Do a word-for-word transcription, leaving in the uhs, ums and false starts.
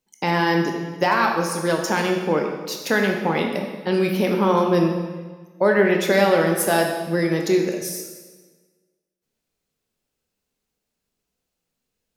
And that was the real turning point, turning point. And we came home and ordered a trailer and said, we're going to do this.